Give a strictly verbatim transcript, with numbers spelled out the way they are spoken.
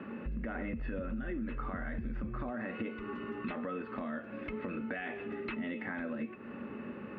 got into, not even a car accident, some car had hit my brother's car from the back, and it kind of like